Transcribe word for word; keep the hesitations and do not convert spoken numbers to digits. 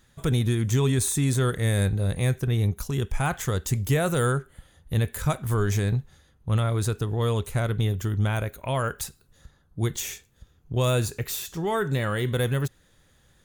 company do Julius Caesar and uh, Antony and Cleopatra together in a cut version when I was at the Royal Academy of Dramatic Art, which was extraordinary, but I've never